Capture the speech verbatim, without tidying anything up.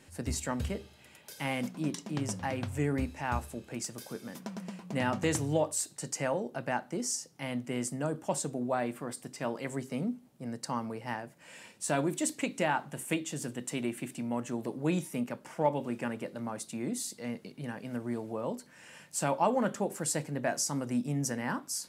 for this drum kit, and it is a very powerful piece of equipment. Now, there's lots to tell about this, and there's no possible way for us to tell everything in the time we have. So we've just picked out the features of the T D fifty module that we think are probably going to get the most use, you know, in the real world. So I want to talk for a second about some of the ins and outs,